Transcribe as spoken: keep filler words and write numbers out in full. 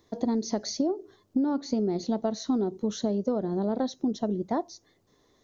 La transacció no eximeix la persona posseïdora de les responsabilitats